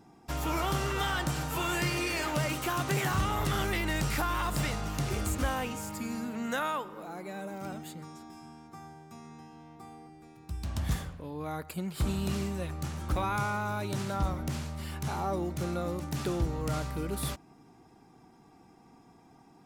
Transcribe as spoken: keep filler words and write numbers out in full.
For a month, for a year, wake up at home or in a coffin. It's nice to know I got options. Oh, I can hear that quiet knock. I open up the door, I could've